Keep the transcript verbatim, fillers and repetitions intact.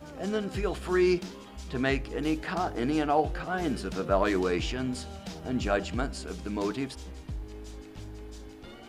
And then feel free to make any, any and all kinds of evaluations and judgments of the motives.